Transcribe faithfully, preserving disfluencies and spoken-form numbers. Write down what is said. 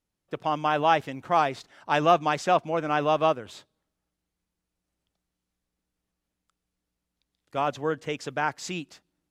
upon my life in Christ, I love myself more than I love others. God's word takes a back seat